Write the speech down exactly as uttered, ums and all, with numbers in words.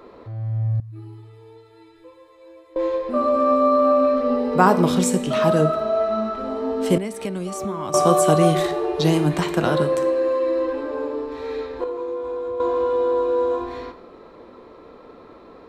بعد ما خلصت الحرب في ناس كانوا يسمعوا أصوات صريخ جاي من تحت الأرض.